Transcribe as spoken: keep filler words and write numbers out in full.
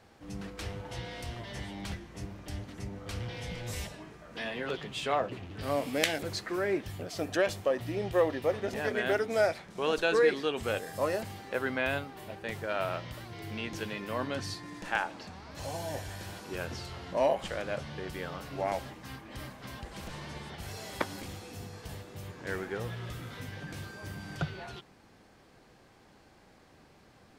Man, you're looking sharp. Oh man, looks great. Listen, dressed by Dean Brody, buddy. Doesn't yeah, get man. any better than that. Well, That's it does great. get a little better. Oh yeah? Every man, I think, uh, needs an enormous hat. Oh. Yes. Oh. Try that baby on. Wow. There we go.